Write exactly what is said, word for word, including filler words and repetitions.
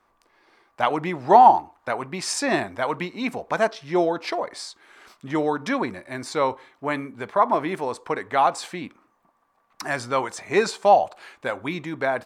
That would be wrong. That would be sin. That would be evil. But that's your choice. You're doing it. And so when the problem of evil is put at God's feet, as though it's his fault that we do bad